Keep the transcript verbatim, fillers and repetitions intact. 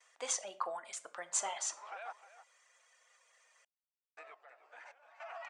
This acorn is the princess.